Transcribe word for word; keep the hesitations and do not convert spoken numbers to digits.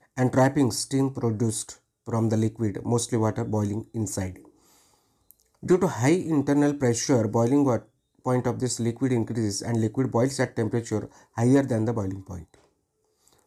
and trapping steam produced from the liquid, mostly water, boiling inside. Due to high internal pressure, boiling point of this liquid increases and liquid boils at temperature higher than the boiling point.